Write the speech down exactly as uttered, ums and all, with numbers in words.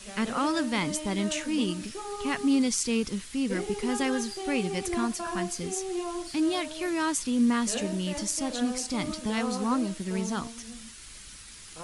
At all events, that intrigue kept me in a state of fever because I was afraid of its consequences, and yet curiosity mastered me to such an extent that I was longing for the result.